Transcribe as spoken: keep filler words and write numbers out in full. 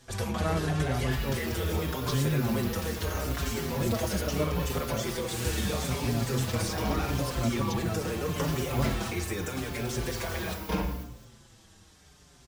Para dentro de muy poco será el momento del turrón y el momento de los nuevos propósitos. Los momentos pasan volando y el momento reloj también. Este otoño que no se te escape la...